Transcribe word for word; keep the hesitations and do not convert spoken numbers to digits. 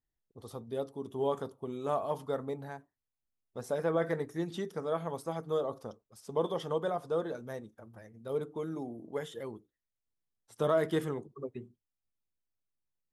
وتصديات كورتوا كانت كلها افجر منها. بس ساعتها بقى كان كلين شيت، كان رايح لمصلحه نوير اكتر، بس برضه عشان هو بيلعب في الدوري الالماني، فاهم؟ يعني الدوري كله وحش قوي. بس إنت رايك ايه في المقارنه دي؟